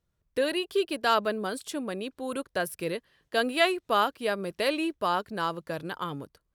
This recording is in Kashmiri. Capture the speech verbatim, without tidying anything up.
تٲریٖخی کتابن منٛز چھُ منی پورُک تذکرٕ کنگلِیایہ پاک یا میتیلی پاک ناوٕ کرنہٕ آمُت۔